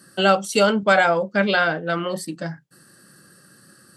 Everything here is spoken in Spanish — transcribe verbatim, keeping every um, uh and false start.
la opción para buscar la, la música.